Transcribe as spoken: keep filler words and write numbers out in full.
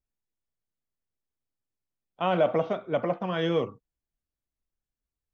Ah, la plaza, la Plaza Mayor.